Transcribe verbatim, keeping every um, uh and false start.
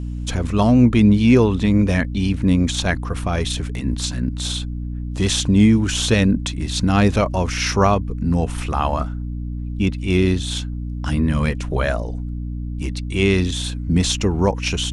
have long been yielding their evening sacrifice of incense. This new scent is neither of shrub nor flower. It is, I know it well, it is Mister Rochester